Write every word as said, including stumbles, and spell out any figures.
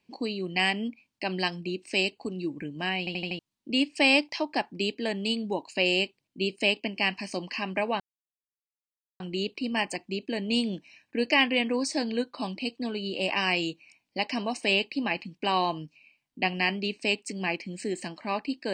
คุยอยู่นั้นกำลัง Deep Fake คุณอยู่หรือไม่ Deep Fake เท่ากับ Deep Learning บวก Fake Deep Fake เป็นการผสมคำระหว่าง Deep ที่มาจาก Deep Learning หรือการเรียนรู้เชิงลึกของเทคโนโลยี เอ ไอ และคำว่า Fake ที่หมายถึงปลอมดังนั้น Deep Fake จึงหมายถึงสื่อสังเคราะห์ที่เกิด